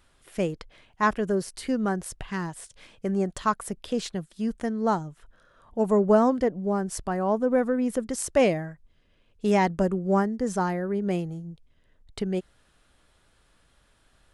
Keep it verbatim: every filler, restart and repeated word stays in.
fate, after those two months passed in the intoxication of youth and love, overwhelmed at once by all the reveries of despair, he had but one desire remaining, to make